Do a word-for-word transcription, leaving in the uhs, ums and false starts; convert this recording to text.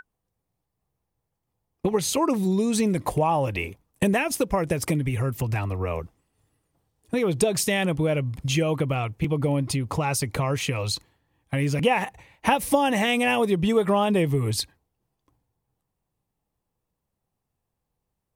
But we're sort of losing the quality. And that's the part that's going to be hurtful down the road. I think it was Doug Stanhope who had a joke about people going to classic car shows. And he's like, yeah, have fun hanging out with your Buick Rendezvous.